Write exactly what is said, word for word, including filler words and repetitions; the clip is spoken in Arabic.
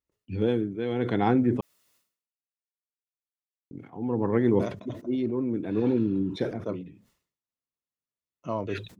فاهم إزاي؟ وأنا كان عندي ط عمر ما الراجل وفّر لي أي لون من ألوان الشقة طب كلّها. آه، بت